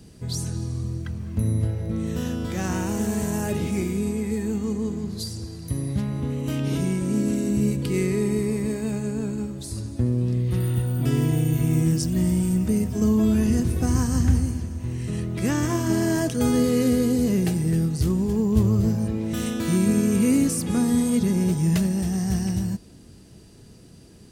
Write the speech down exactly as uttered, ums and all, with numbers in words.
God heals, He gives. May His name be glorified. God lives, oh, He is mighty.